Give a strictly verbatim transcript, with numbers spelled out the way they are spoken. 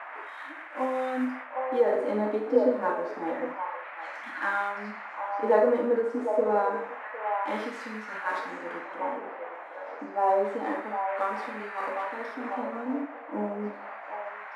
Und hier das energetische Haare schneiden. Ähm, ich sage mir immer, das ist so ein, eigentlich ist es für mich so ein Haarschneiderritual, weil sie einfach ganz schön die Haare sprechen können und